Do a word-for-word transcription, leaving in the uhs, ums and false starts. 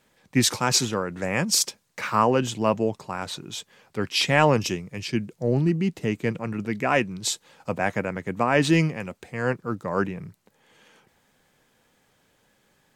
These classes are advanced, college-level classes. They're challenging and should only be taken under the guidance of academic advising and a parent or guardian.